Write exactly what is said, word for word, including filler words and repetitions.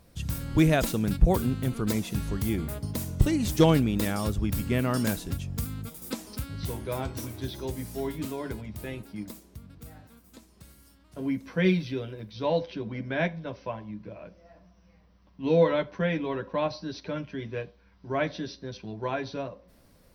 we have some important information for you. Please join me now as we begin our message. So God, we just go before you, Lord, and we thank you. And we praise you and exalt you. We magnify you, God. Lord, I pray, Lord, across this country that righteousness will rise up.